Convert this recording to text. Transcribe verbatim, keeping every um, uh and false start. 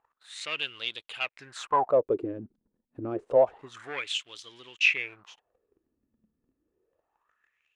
Suddenly the captain spoke up again, and I thought his voice was a little changed.